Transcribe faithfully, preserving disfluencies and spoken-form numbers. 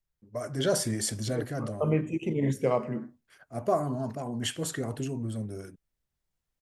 Bah, déjà, c'est c'est déjà le cas Un dans. métier qui n'existera plus. À part, hein, à part, mais je pense qu'il y aura toujours besoin de,